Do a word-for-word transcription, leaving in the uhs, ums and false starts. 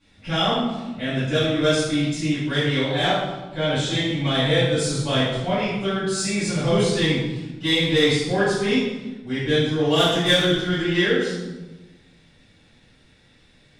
And the W S B T radio app. Kind of shaking my head. This is my twenty-third season hosting Game Day Sports Beat. We've been through a lot together through the years.